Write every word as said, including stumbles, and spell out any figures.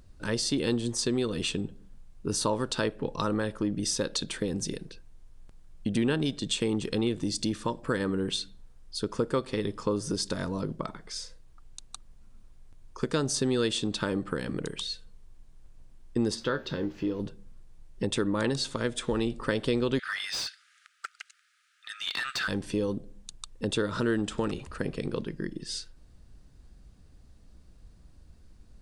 I C engine simulation, the solver type will automatically be set to transient. You do not need to change any of these default parameters, so click OK to close this dialog box. Click on Simulation Time Parameters. In the Start Time field, enter minus five twenty crank angle degrees. In the End Time field, enter one hundred twenty crank angle degrees.